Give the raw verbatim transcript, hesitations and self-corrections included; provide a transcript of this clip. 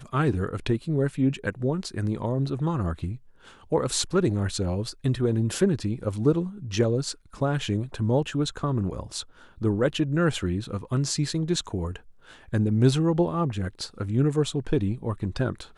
either of taking refuge at once in the arms of monarchy, or of splitting ourselves into an infinity of little, jealous, clashing, tumultuous commonwealths, the wretched nurseries of unceasing discord, and the miserable objects of universal pity or contempt.